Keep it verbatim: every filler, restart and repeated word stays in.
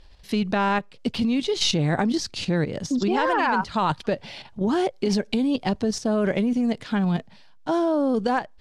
feedback. Can you just share? I'm just curious. We yeah. haven't even talked, but what, is there any episode or anything that kind of went, oh, that